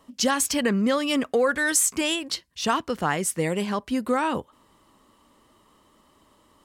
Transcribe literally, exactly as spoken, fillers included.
Just hit a million orders stage? Shopify's there to help you grow.